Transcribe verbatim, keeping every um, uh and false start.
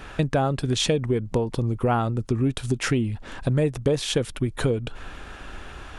Went down to the shed we had built on the ground at the root of the tree and made the best shift we could.